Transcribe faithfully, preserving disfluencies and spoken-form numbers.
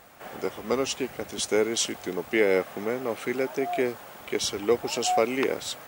Ενδεχομένως και η καθυστέρηση την οποία έχουμε να οφείλεται και, και σε λόγους ασφαλείας.